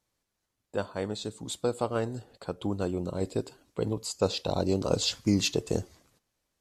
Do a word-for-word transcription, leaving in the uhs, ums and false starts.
Der heimische Fußballverein Kaduna United benutzt das Stadion als Spielstätte.